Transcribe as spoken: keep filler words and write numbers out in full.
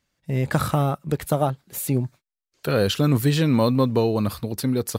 ככה בקצרה לסיום. תראה, יש לנו ויז'ן מאוד מאוד ברור, אנחנו רוצים להיות